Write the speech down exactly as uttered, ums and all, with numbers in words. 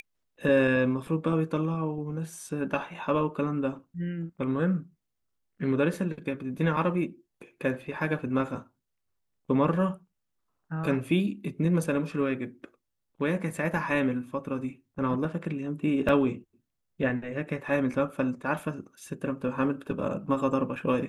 آه، المفروض بقى بيطلعوا ناس دحيحة بقى والكلام ده. امم. فالمهم، المدرسة اللي كانت بتديني عربي كان في حاجة في دماغها. في مرة كان اه. في اتنين ما سلموش الواجب، وهي كانت ساعتها حامل. الفترة دي أنا والله فاكر الأيام دي قوي. يعني هي كانت حامل، تمام؟ فأنت عارفة الست لما بتبقى حامل بتبقى دماغها ضربة شوية.